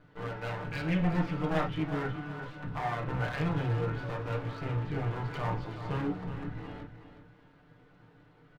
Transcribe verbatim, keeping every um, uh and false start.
And even this is a lot cheaper uh, than the Alienware stuff that we've seen too in those consoles. So